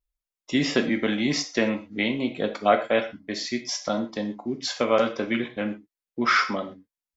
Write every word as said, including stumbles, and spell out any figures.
Dieser überließ den wenig ertragreichen Besitz dann dem Gutsverwalter Wilhelm Buschmann.